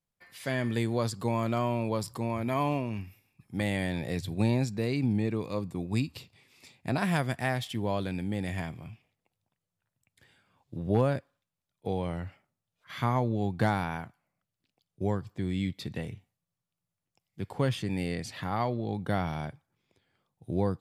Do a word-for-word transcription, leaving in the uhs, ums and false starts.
Family, what's going on? What's going on? Man, it's Wednesday, middle of the week, and I haven't asked you all in a minute, have I? What or how will God work through you today? The question is, how will God work